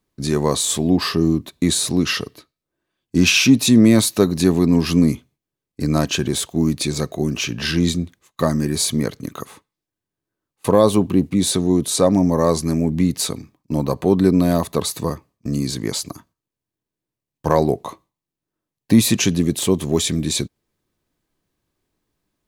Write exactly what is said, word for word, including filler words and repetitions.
где вас слушают и слышат. Ищите место, где вы нужны, иначе рискуете закончить жизнь в камере смертников. Фразу приписывают самым разным убийцам, но доподлинное авторство неизвестно. Пролог. тысяча девятьсот восемьдесят